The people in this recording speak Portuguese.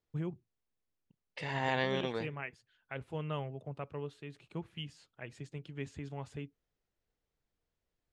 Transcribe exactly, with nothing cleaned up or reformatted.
Morreu. Não vou obedecer Caramba. mais. Aí ele falou, não, vou contar pra vocês o que que eu fiz. Aí vocês têm que ver se vocês vão aceitar.